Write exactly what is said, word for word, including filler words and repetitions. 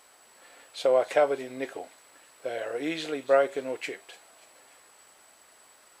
so are covered in nickel. They are easily broken or chipped.